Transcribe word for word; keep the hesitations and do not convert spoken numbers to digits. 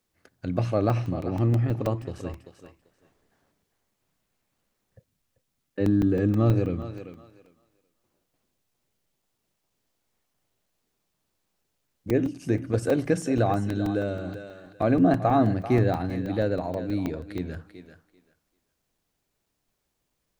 البحر الأحمر هو المحيط الأطلسي. ال- المغرب. قلت لك بسألك أسئلة عن ال- معلومات عامة كذا عن البلاد العربية وكذا.